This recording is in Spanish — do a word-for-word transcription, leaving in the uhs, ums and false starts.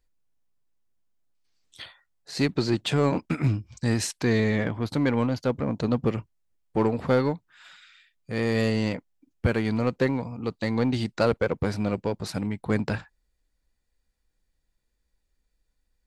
Sí, pues de hecho, este, justo mi hermano estaba preguntando por, por un juego, eh, pero yo no lo tengo, lo tengo en digital, pero pues no lo puedo pasar en mi cuenta.